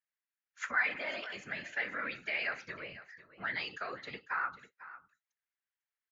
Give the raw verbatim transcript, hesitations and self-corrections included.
Friday is my favorite day of the week when I go to the pub.